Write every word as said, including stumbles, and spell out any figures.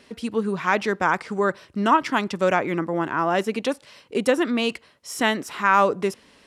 people who had your back, who were not trying to vote out your number one allies. Like it just, it doesn't make sense how this